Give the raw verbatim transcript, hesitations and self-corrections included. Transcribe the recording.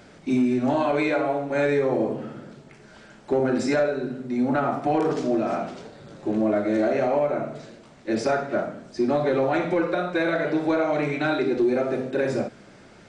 y no había un medio comercial ni una fórmula como la que hay ahora exacta, sino que lo más importante era que tú fueras original y que tuvieras destreza.